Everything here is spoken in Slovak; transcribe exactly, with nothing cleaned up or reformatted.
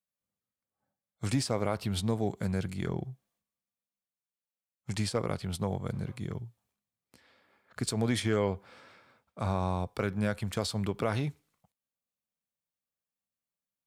Vždy sa vrátim s novou energiou. Vždy sa vrátim s novou energiou. Keď som odišiel a pred nejakým časom do Prahy,